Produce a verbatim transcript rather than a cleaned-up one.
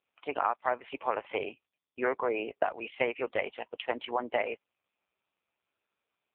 to our privacy policy, you agree that we save your data for twenty-one days.